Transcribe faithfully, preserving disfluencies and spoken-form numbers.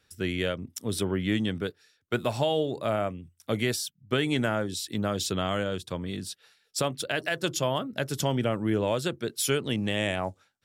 The um, was a reunion, but but the whole um, I guess being in those in those scenarios, Tommy, is some at, at the time. At the time, you don't realise it, but certainly now,